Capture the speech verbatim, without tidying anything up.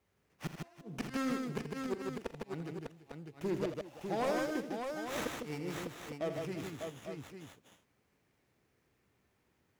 to the hard things of Jesus.